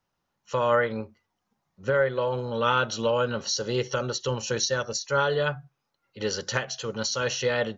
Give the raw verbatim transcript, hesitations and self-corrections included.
firing very long, large line of severe thunderstorms through South Australia. It is attached to an associated